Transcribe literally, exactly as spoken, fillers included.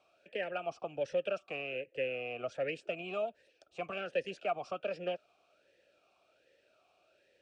Que hablamos con vosotros, que, que los habéis tenido, siempre nos decís que a vosotros no